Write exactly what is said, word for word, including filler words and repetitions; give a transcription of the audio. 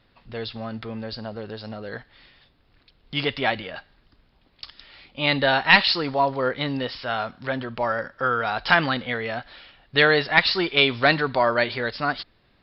there's one, boom, there's another, there's another. You get the idea. And uh, actually, while we're in this uh, render bar or uh, timeline area, there is actually a render bar right here. It's not